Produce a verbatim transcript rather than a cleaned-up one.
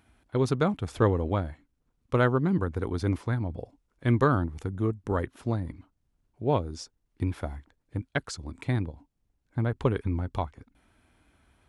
I was about to throw it away, but I remembered that it was inflammable and burned with a good bright flame, was, in fact, an excellent candle, and I put it in my pocket.